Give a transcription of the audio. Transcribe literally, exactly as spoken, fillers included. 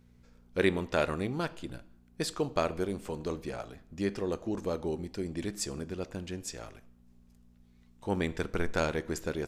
Rimontarono in macchina e scomparvero in fondo al viale, dietro la curva a gomito in direzione della tangenziale. Come interpretare questa reazione?